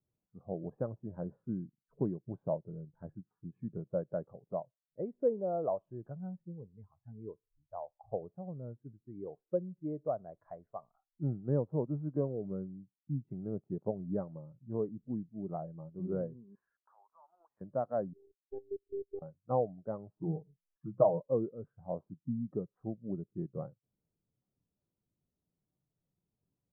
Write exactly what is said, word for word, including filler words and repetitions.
时候，我相信还是会有不少的人还是持续的在戴口罩。诶，所以呢，老师刚刚新闻里面好像也有提到，口罩呢是不是也有分阶段来开放啊？嗯，没有错，就是跟我们疫情那个解封一样嘛，就会一步一步来嘛，对不对？嗯、口罩目前大概有，那我们刚刚说知道了，二月二十号是第一个初步的阶段。